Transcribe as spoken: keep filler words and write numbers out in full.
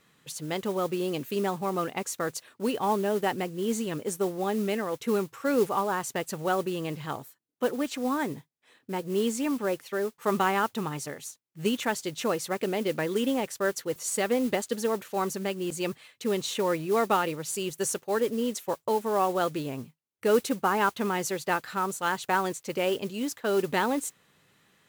To mental well-being and female hormone experts, we all know that magnesium is the one mineral to improve all aspects of well-being and health. But which one? Magnesium Breakthrough from Bioptimizers, the trusted choice recommended by leading experts with seven best-absorbed forms of magnesium to ensure your body receives the support it needs for overall well-being. Go to bioptimizers dot com slash balance today and use code BALANCE